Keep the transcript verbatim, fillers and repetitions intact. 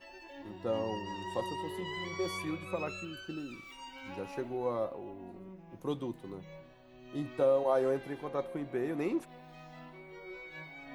Então, só se eu fosse imbecil de falar que, que ele já chegou a, o, o produto, né? Então, aí eu entrei em contato com o eBay, eu nem